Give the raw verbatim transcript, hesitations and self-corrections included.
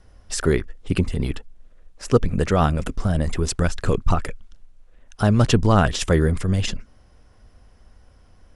Scrape, he continued, slipping the drawing of the plan into his breast coat pocket. I am much obliged for your information.